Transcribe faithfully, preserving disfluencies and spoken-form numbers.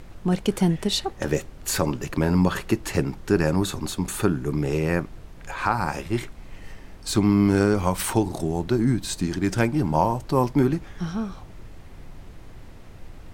Marketenterskap? Jeg vet sannelig ikke, men marketenter, det er noe sånt som følger med hærer, som uh, har forrådet utstyret de trenger, mat og alt mulig. Aha.